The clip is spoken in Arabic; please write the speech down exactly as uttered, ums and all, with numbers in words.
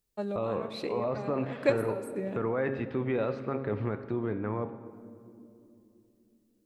اللي هو اه، معرفش ايه، واصلا في فقصص رو... في يعني. رواية يوتوبيا اصلا كان مكتوب ان هو